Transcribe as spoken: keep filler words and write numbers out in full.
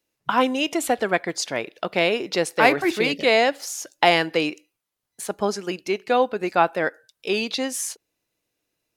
I need to set the record straight, okay? Just there I were three it. gifts, and they supposedly did go, but they got their ages